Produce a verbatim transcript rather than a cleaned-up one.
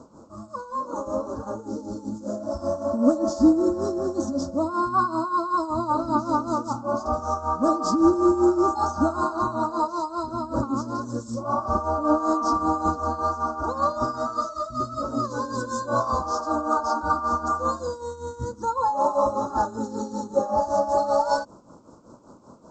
When Jesus Christ, when Jesus Christ, when Jesus Christ,